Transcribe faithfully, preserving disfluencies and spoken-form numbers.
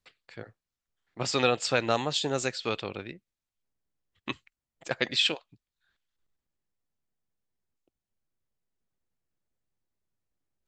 Okay. Was, wenn du dann zwei Namen hast, stehen da sechs Wörter, oder wie? Ja, eigentlich schon.